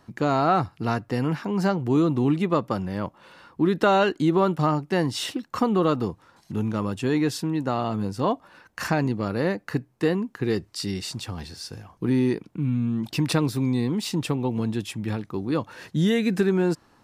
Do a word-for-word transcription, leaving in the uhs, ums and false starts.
그러니까 라떼는 항상 모여 놀기 바빴네요. 우리 딸 이번 방학 땐 실컷 놀아도 눈 감아줘야겠습니다 하면서 카니발의 그땐 그랬지 신청하셨어요. 우리 음, 김창숙님 신청곡 먼저 준비할 거고요. 이 얘기 들으면서